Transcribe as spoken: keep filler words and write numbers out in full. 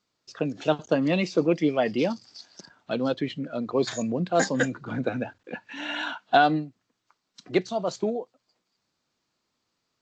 Das klappt bei mir nicht so gut wie bei dir, weil du natürlich einen, einen größeren Mund hast. Und ähm, gibt es noch, was du